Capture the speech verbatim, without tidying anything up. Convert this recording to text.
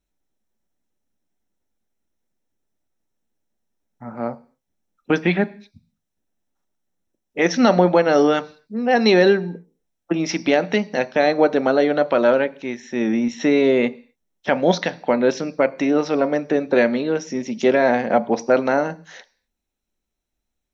Ajá. Pues fíjate, es una muy buena duda. A nivel principiante, acá en Guatemala hay una palabra que se dice chamusca, cuando es un partido solamente entre amigos, sin siquiera apostar nada.